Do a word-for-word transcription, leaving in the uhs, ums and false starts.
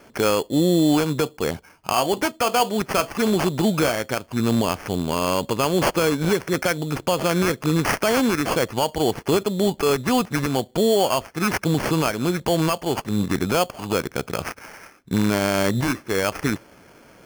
у эн дэ пэ. А вот это тогда будет совсем уже другая картина массом, потому что если как бы госпожа Меркель не в состоянии решать вопрос, то это будут делать, видимо, по австрийскому сценарию. Мы ведь, по-моему, на прошлой неделе, да, обсуждали как раз действия австрийского.